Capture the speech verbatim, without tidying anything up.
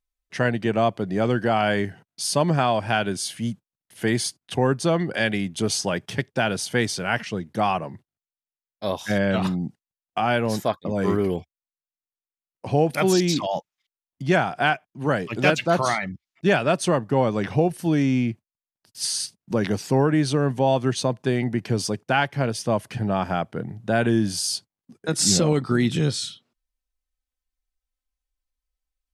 trying to get up, and the other guy somehow had his feet faced towards him, and he just like kicked at his face and actually got him. Oh, and oh, I don't fucking like, brutal. Hopefully, that's assault. Yeah, at, right. Like, that's, that, that's crime. Yeah, that's where I'm going. Like, hopefully, like authorities are involved or something, because like that kind of stuff cannot happen. That is that's so know, egregious.